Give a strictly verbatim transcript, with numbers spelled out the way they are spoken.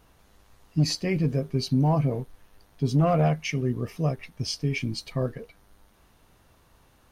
He stated that this motto does not actually reflect the station's target.